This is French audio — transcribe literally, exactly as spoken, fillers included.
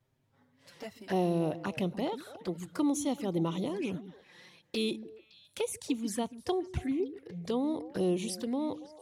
Tout à fait. Euh, à Quimper, donc vous commencez à faire des mariages. Et qu'est-ce qui vous a tant plu dans, euh, justement,